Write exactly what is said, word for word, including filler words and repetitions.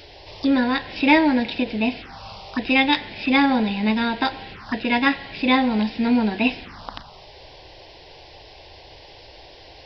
今は白魚の季節です。こちらが白魚の柳川と、こちらが白魚の酢の物です。